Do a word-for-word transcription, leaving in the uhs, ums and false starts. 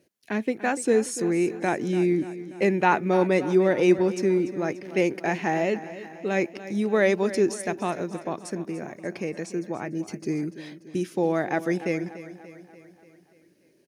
I think that's so sweet that you, in that moment, you were able to like think ahead. Like you were able to step out of the box and be like, okay, this is what I need to do before everything